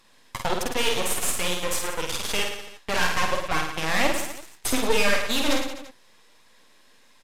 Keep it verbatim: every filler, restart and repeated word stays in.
cultivate and sustain this relationship that I have with my parents, to where even if